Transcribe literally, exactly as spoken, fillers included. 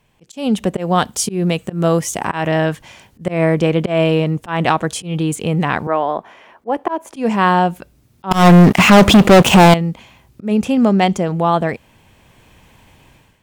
change, but they want to make the most out of their day-to-day and find opportunities in that role. What thoughts do you have on how people can maintain momentum while they're